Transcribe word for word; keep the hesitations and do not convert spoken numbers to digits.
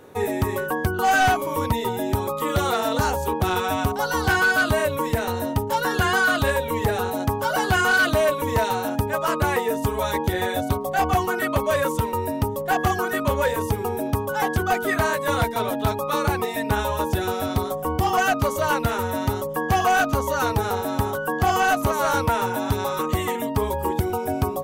Sana, oh sana, oh sana.